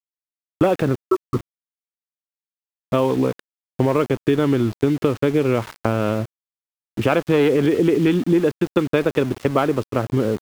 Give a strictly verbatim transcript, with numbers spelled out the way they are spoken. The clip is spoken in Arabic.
لا كانت اه والله مرة كانت لينا من السنتر فاكر راح مش عارف هي ليه الاسيستنت بتاعتها كانت بتحب علي بس راحت